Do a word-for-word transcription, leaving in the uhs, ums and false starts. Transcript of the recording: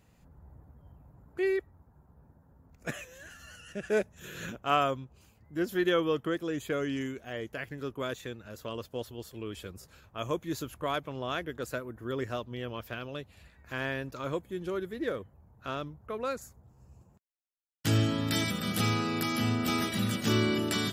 Beep. um, this video will quickly show you a technical question as well as possible solutions. I hope you subscribed and liked, because that would really help me and my family. And I hope you enjoyed the video. Um, God bless.